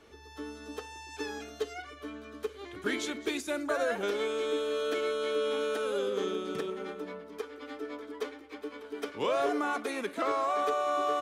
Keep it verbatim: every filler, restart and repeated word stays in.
to preach of peace and brotherhood. What might be the cause?